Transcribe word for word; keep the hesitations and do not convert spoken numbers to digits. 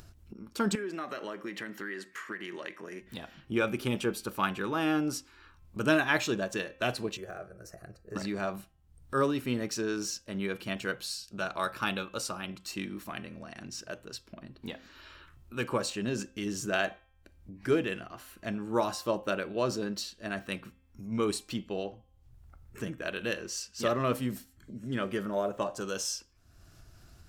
Turn two is not that likely. Turn three is pretty likely. Yeah. You have the cantrips to find your lands, but then actually that's it. That's what you have in this hand, is right. You have early Phoenixes and you have cantrips that are kind of assigned to finding lands at this point. Yeah. The question is, is that good enough? And Ross felt that it wasn't, and I think most people think that it is. So yeah. I don't know if you've, you know, given a lot of thought to this.